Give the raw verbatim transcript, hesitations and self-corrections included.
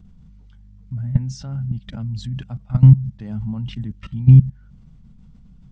Maenza liegt am Südabhang der Monti Lepini.